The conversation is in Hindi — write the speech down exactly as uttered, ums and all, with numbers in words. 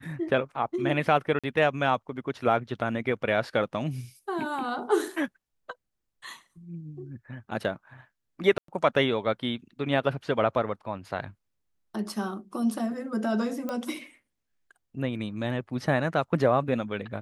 चलो आप, मैंने सात करोड़ जीते, अब मैं आपको भी कुछ लाख जिताने के प्रयास करता हूँ। हाँ। अच्छा, ये तो आपको पता ही होगा कि दुनिया का सबसे बड़ा पर्वत कौन सा है। अच्छा, कौन सा है फिर बता दो इसी बात पे। नहीं नहीं, मैंने पूछा है ना तो आपको जवाब देना पड़ेगा।